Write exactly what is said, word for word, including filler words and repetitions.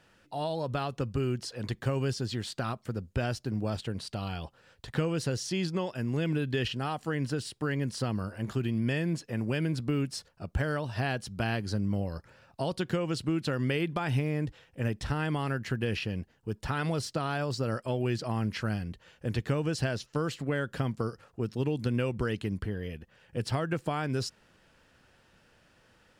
All about the boots, and Tecovas is your stop for the best in Western style. Tecovas has seasonal and limited edition offerings this spring and summer, including men's and women's boots, apparel, hats, bags, and more. All Tecovas boots are made by hand in a time-honored tradition with timeless styles that are always on trend. And Tecovas has first wear comfort with little to no break-in period. It's hard to find this